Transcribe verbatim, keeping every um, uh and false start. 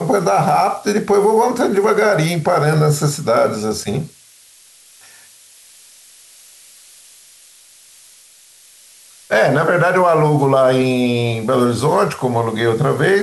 para andar rápido e depois eu vou voltando devagarinho, parando nessas cidades assim. É, na verdade eu alugo lá em Belo Horizonte, como aluguei outra vez.